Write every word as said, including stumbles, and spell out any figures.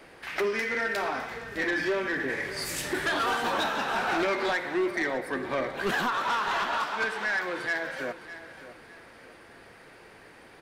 Believe it or not, in his younger days, looked like Rufio from Hook. This man was handsome.